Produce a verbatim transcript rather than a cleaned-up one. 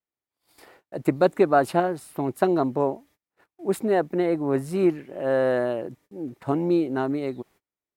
तिब्बत के बादशाह सोंगत्संग गंपो उसने अपने एक वज़ीर थोनमी नामी एक